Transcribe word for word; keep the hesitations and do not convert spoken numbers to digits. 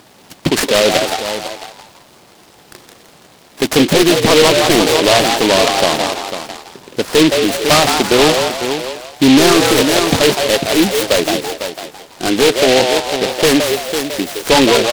pushed over. The competing population is large for lifetime. The fence is fast to build. You now get a post at each station, and therefore the fence is stronger